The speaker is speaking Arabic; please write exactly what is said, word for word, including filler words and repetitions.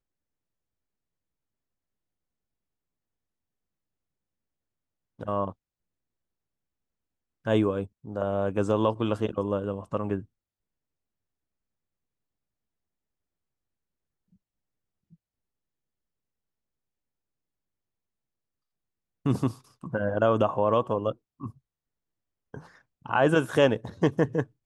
اه، ايوه ايوه، ده جزاه الله كل خير والله، ده محترم جدا. لا، ده حوارات والله. عايزه تتخانق.